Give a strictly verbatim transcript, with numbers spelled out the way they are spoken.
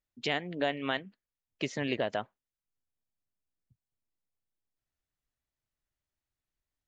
जन गण मन किसने लिखा था?